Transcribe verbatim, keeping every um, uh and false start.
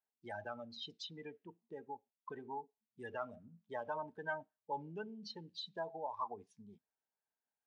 야당은 시치미를 뚝 떼고 그리고 여당은 야당은 그냥 없는 정치다고 하고 있으니